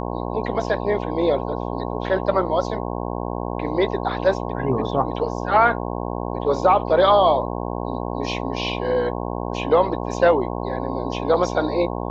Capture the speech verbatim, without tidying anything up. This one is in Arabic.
ممكن مثلا اتنين في المية ولا تلاتة في المية. تخيل ثمان مواسم كميه الاحداث بت... ايوه صح متوزعه متوزعه بطريقه مش مش مش اللي هو بالتساوي، يعني مش اللي هو مثلا ايه